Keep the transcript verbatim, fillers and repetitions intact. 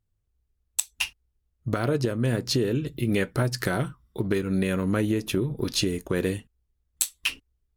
Baraja me acel i nge pac car obedo nino ma yecu ocer kwede.